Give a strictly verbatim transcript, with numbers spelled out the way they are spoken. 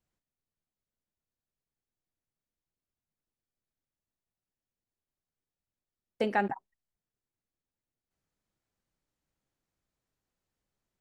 Te encanta.